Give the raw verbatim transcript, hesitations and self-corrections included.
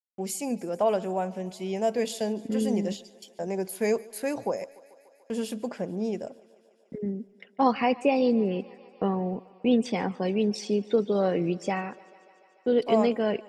不幸得到了这万分之一，那对身就是你的嗯。身体的那个摧摧毁，就是是不可逆的。嗯，哦，还建议你，嗯，孕前和孕期做做瑜伽，就是呃，那哦。个